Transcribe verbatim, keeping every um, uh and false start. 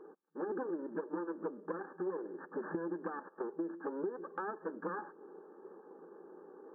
We believe that one of the best ways to share the gospel is to live out the gospel